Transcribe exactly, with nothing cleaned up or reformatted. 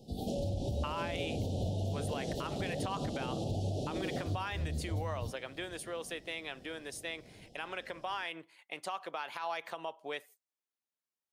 I was like, I'm going to talk about, I'm going to combine the two worlds. Like I'm doing this real estate thing, I'm doing this thing, and I'm going to combine and talk about how I come up with